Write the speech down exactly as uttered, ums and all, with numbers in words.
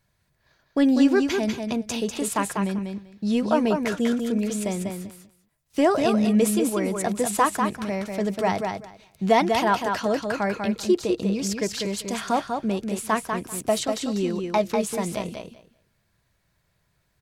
When you when repent you and take the sacrament, you are made clean from your sins. Fill in the missing words of the sacrament prayer for the bread. Then cut out the colored card and keep it in your scriptures to help make the sacrament special to you every Sunday.